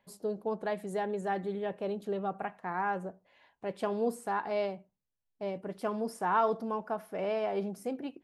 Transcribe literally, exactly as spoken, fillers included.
Se tu encontrar e fizer amizade, eles já querem te levar para casa, para te almoçar, é, é, para te almoçar ou tomar um café. A gente sempre